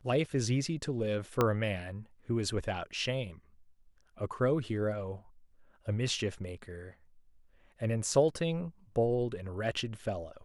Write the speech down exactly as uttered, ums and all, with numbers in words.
Life is easy to live for a man who is without shame, a crow hero, a mischief maker, an insulting, bold, and wretched fellow.